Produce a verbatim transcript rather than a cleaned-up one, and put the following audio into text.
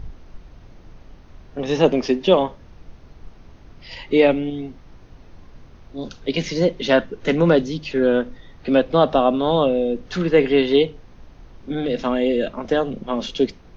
C'est ça, donc c'est dur. Hein. Et, euh, et qu'est-ce que j'ai J'ai Telmo m'a dit que que maintenant apparemment euh, tous les agrégés, mais, enfin et internes, enfin surtout